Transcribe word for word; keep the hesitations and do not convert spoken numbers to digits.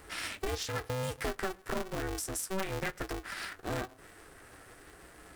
rješavati nikakav problem sa svojim djetetom.